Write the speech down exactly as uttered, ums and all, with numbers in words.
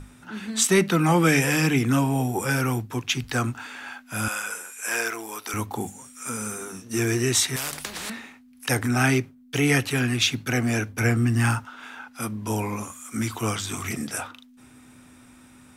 Mm-hmm. Z tejto novej éry, novou érou počítam éru od roku deväťdesiat, tak najpriateľnejší premiér pre mňa bol Mikuláš Dzurinda.